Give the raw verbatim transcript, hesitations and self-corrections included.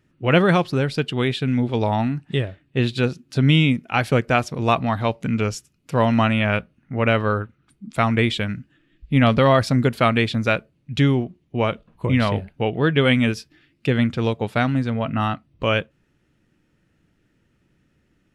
whatever helps their situation move along. Yeah. Is just, to me, I feel like that's a lot more help than just throwing money at whatever foundation. You know, there are some good foundations that do what, course, you know, yeah. what we're doing is giving to local families and whatnot. But